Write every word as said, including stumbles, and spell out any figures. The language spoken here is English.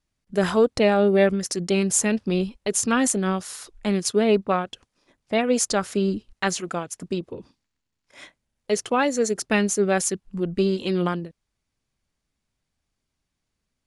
The hotel where Mister Dane sent me, it's nice enough in its way, but very stuffy as regards the people. It's twice as expensive as it would be in London.